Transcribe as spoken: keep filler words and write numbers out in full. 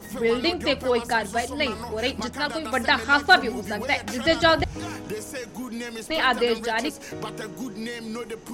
building ते कोई कार्रवाई नहीं हो रही, जितना कोई बड़ा हादसा भी हो सकता है, जिसे चाहते आदेश जारी